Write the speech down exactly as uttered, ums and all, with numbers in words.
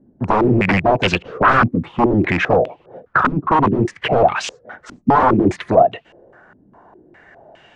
Then we revolt as a triumph of human control. Concord against chaos. Small against flood.